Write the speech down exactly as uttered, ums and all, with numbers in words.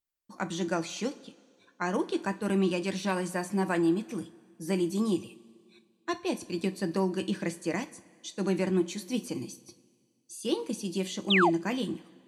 обжигал щеки, а руки, которыми я держалась за основание метлы, заледенели. Опять придется долго их растирать, чтобы вернуть чувствительность. Сенька, сидевший у меня на коленях,